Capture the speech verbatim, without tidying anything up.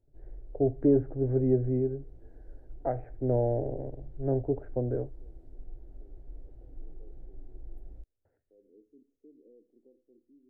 com o peso que deveria vir, acho que não, não correspondeu. Eu percebo, é, concordo contigo,